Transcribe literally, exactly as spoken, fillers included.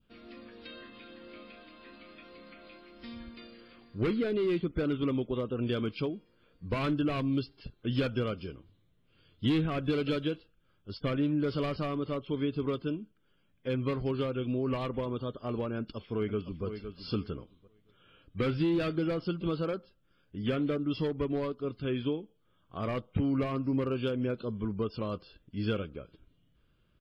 ወያኔ የኢትዮጵያን ህዝብ ለመቆጣጠር እንዲያመቸው በአንድ ለአምስት እያደራጀ ነው። ይህ አደረጃጀት ስታሊን ለ30 ዓመታት ሶቪየት ህብረትን ኤንቨር ሆጃ ደግሞ ለ40 ዓመታት አልባንያን ጠፍረው የገዙበት ስልት ነው። በዚህ ያገዛዝ ስልት መሰረት እያንዳንዱ ሰው በመዋቅር ተይዞ አራቱ ለአንዱ መረጃ የሚያቀብሉበት ስርዓት ይዘረጋል።